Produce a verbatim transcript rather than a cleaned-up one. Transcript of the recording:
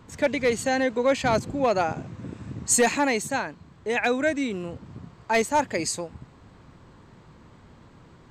iska dhigaysaan ee gogashaas ku wada seexanaysaan ee cawradiinu ay saarkayso